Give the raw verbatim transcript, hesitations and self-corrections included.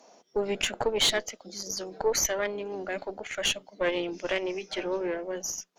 ubica uko bishatse kugeza ubwo usaba n'inkunga yo kugufasha kubarimbura ntibigire uwo bibabaza